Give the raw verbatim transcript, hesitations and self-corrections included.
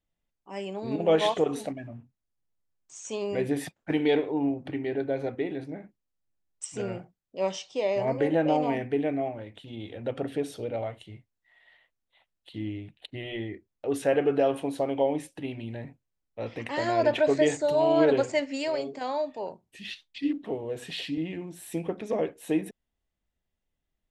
Aí não, Não não gosto de gosto todos muito. também, não. Mas Sim, esse primeiro, o primeiro das abelhas, né? sim. Da, Eu acho que é. Eu não, não lembro abelha bem, não, é não. abelha não, é que é da professora lá que, que, que o cérebro dela funciona igual um streaming, né? Ela tem que estar na Ah, o área da de professora. cobertura. Você viu Eu então, pô? assisti, pô, assisti os cinco episódios, seis.